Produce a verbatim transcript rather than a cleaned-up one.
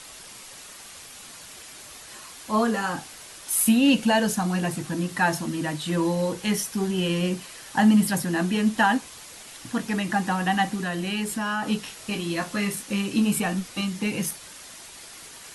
Hola, sí, claro, Samuel, así fue mi caso. Mira, yo estudié administración ambiental porque me encantaba la naturaleza y quería, pues, eh, inicialmente